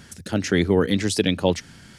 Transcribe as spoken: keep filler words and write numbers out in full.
the country who are interested in culture